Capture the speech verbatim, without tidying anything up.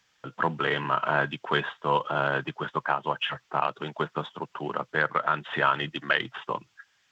il problema eh, di, questo, eh, di questo caso accertato in questa struttura per anziani di Maidstone.